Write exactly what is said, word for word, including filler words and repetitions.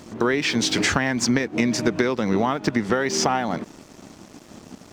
vibrations to transmit into the building. We want it to be very silent.